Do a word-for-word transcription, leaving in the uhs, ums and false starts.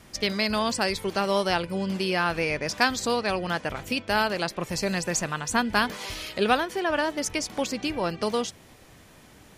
Quien menos ha disfrutado de algún día de descanso, de alguna terracita, de las procesiones de Semana Santa. El balance, la verdad, es que es positivo en todos